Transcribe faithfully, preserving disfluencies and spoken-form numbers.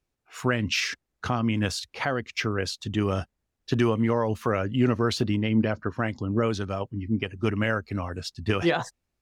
French communist caricaturist to do a to do a mural for a university named after Franklin Roosevelt when you can get a good American artist to do it. Yeah.